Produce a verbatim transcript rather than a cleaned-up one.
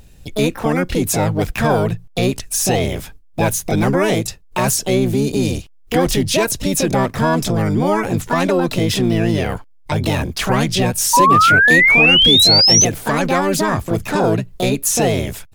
Eight Corner Pizza with code eight save. That's the number eight, S A V E. Go to jets pizza dot com to learn more and find a location near you. Again, try Jet's signature eight Corner Pizza and get five dollars off with code eight save.